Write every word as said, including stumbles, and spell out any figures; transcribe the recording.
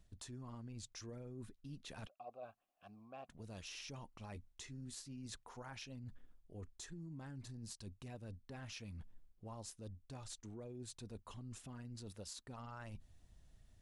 The two armies drove each at other and met with a shock like two seas crashing or two mountains together dashing, whilst the dust rose to the confines of the sky.